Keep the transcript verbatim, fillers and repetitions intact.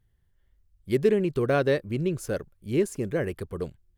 எதிர் அணி தொடாத வின்னிங் சர்வ் ஏஸ் என்று அழைக்கப்படும்.